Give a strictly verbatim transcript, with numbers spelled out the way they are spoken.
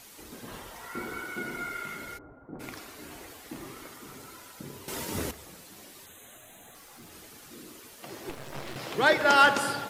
Right, lads.